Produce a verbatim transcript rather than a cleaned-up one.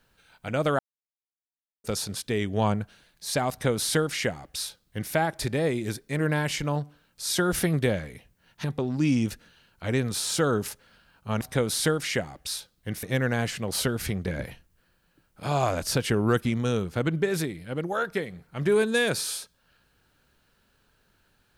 Another with us since day one, South Coast Surf Shops. In fact, today is International Surfing Day. I can't believe I didn't surf on South Coast Surf Shops and International Surfing Day. Oh, that's such a rookie move. I've been busy. I've been working. I'm doing this.